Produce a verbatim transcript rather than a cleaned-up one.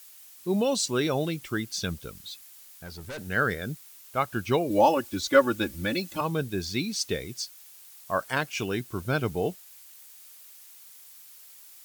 who mostly only treat symptoms. As a veterinarian, Doctor Joel Wallach discovered that many common disease states are actually preventable